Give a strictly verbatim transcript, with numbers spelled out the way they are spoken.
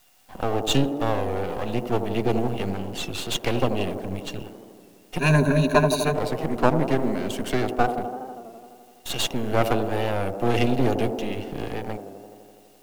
Over tid og, og ligge, hvor vi ligger nu, jamen, så, så skal der mere økonomi til. Kan den økonomi komme til sig selv? Altså kan den komme igennem uh, succes og sportsligt? Så skal vi i hvert fald være både heldige og dygtige. Uh,